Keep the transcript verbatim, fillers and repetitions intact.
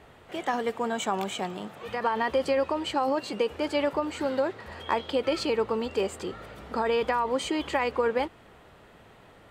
তাহলে কোনো সমস্যা নেই। এটা বানাতে যেরকম সহজ, দেখতে যেরকম সুন্দর আর খেতে সেরকমই টেস্টি। ঘরে এটা অবশ্যই ট্রাই করবেন।